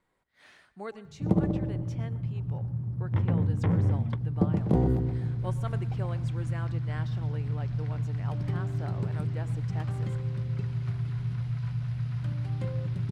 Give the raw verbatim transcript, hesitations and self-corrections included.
More than two hundred ten people were killed as a result of the violence. While some of the killings resounded nationally, like the ones in El Paso and Odessa, Texas,